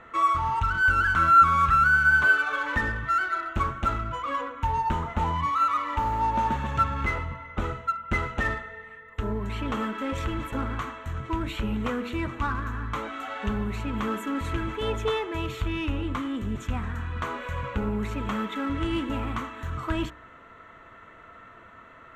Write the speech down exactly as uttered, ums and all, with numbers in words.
五十六个星座，五十六枝花，五十六族兄弟姐妹是一家，五十六种语言会。